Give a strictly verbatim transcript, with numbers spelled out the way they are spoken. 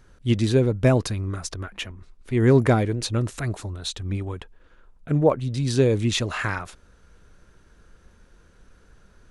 You deserve a belting, Master Matcham, for your ill guidance and unthankfulness to meward, and what you deserve you shall have.